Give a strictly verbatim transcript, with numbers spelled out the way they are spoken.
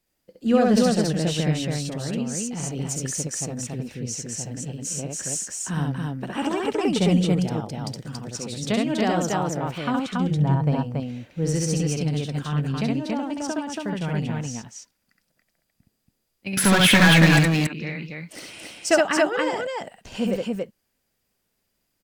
Your listeners are sharing your stories at eight six six, seven seven three, six seven eight six. Um, um, but I'd like to bring Jenny Odell into the conversation. Jenny Odell is all about how to do nothing, resisting the attention economy. Jenny Odell, thanks so much for joining us. Thanks so much for having me here. So, so I want to pivot, pivot